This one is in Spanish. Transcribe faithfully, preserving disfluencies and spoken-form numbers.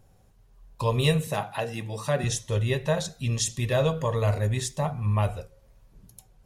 Comienza a dibujar historietas inspirado por la revista Mad.